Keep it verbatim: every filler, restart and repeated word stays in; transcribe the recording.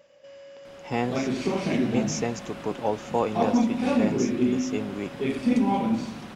Hence, it made sense to put all four industry events in the same week.